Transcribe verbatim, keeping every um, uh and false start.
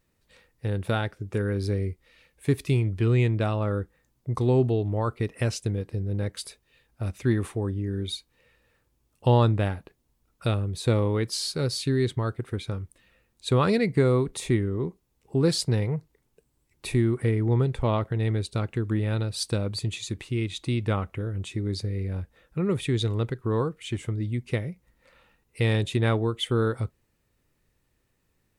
And in fact, that there is a fifteen billion dollars global market estimate in the next uh, three or four years on that. Um, so it's a serious market for some. So I'm going to go to listening to a woman talk. Her name is Doctor Brianna Stubbs, and she's a P H D doctor. And she was a, uh, I don't know if she was an Olympic rower. She's from the U K. And she now works for a